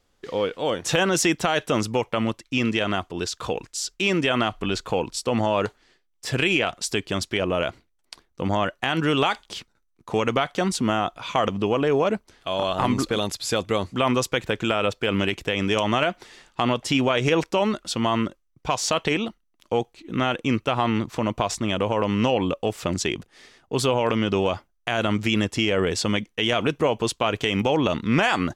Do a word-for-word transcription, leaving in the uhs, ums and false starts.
Oj, oj. Tennessee Titans borta mot Indianapolis Colts. Indianapolis Colts, de har tre stycken spelare. De har Andrew Luck, quarterbacken, som är halvdålig i år. Ja, han, han bl- spelar inte speciellt bra. Blandar spektakulära spel med riktiga indianare. Han har T Y Hilton som han passar till. Och när inte han får några passningar, då har de noll offensiv. Och så har de ju då Adam Vinatieri som är jävligt bra på att sparka in bollen. Men